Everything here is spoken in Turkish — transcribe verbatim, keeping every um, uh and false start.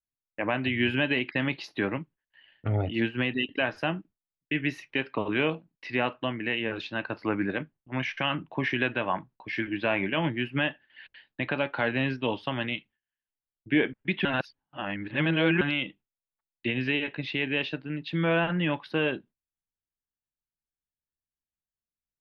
Ya ben de yüzme de eklemek istiyorum. Evet. Yüzmeyi de eklersem bir bisiklet kalıyor. Triatlon bile yarışına katılabilirim. Ama şu an koşuyla devam. Koşu güzel geliyor ama yüzme ne kadar Karadeniz'de olsam hani bir, bir tür Ay, hemen öyle hani denize yakın şehirde yaşadığın için mi öğrendin yoksa